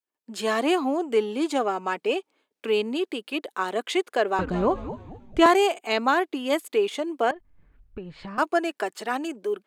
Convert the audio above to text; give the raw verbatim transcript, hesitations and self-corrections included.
જ્યારે હું દિલ્હી જવા માટે ટ્રેનની ટિકિટ આરક્ષિત કરવા ગયો ત્યારે M R T S station પર પેશાબ અને કચરાની દુર્ગંધ